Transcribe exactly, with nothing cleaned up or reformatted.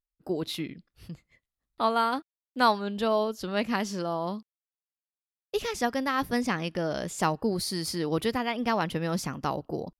过去。好啦，那我们就准备开始咯。一开始要跟大家分享一个小故事，是我觉得大家应该完全没有想到过，